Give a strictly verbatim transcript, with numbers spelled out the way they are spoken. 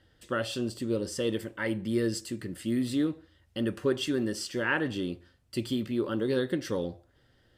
expressions to be able to say different ideas to confuse you and to put you in this strategy to keep you under their control.